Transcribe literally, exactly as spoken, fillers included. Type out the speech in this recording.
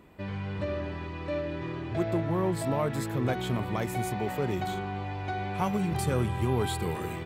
With the world's largest collection of licensable footage, how will you tell your story?